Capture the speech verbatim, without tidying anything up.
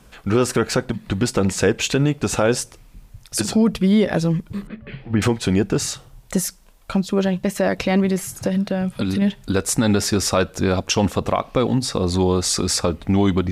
Und du hast gerade gesagt, du, du bist dann selbstständig, das heißt... So gut wie, also... Wie funktioniert das? Das kannst du wahrscheinlich besser erklären, wie das dahinter funktioniert. Letzten Endes, ihr seid, ihr habt schon einen Vertrag bei uns, also es ist halt nur über die